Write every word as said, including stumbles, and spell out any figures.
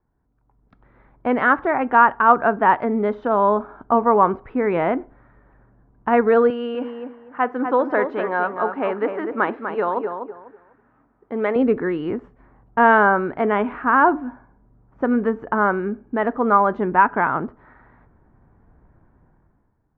And after I got out of that initial overwhelmed period, I really had some soul searching of, okay, this is my field in many degrees. Um, and I have some of this um, medical knowledge and background.